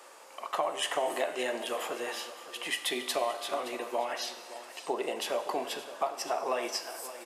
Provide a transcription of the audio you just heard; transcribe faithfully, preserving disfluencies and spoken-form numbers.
I can't just can't get the ends off of this. It's just too tight, so I need a vice to put it in, so I'll come to, back to that later.